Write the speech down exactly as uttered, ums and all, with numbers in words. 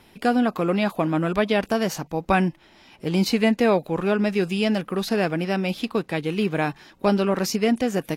ubicado en la colonia Juan Manuel Vallarta de Zapopan. El incidente ocurrió al mediodía en el cruce de Avenida México y Calle Libra, cuando los residentes detectaron